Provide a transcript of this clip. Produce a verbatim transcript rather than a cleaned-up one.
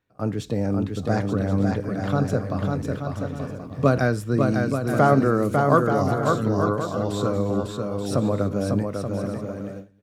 understand, understand the background, background and concept behind it. Concept. But as the but as founder of Art Blocks, we're also somewhat of a